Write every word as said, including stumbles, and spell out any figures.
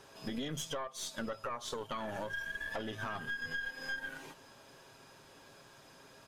The game starts in the castle town of Alihan.